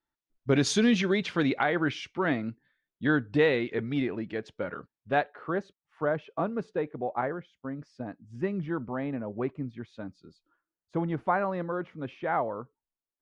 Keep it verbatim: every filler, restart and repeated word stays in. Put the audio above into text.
But as soon as you reach for the Irish Spring, your day immediately gets better. That crisp, fresh, unmistakable Irish Spring scent zings your brain and awakens your senses. So when you finally emerge from the shower,